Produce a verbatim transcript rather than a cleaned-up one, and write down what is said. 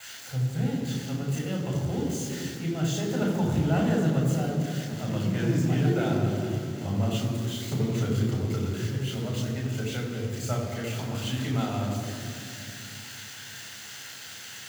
כבד, אבל תראה בחוץ, עם השתל הקוחילרי הזה בצד. המרגל הזמין את ה... ממש שסובל את להפסיק את הדרכים, שאומר שנגיד, תשב בטיסה וכיף לך מחשיך עם ה...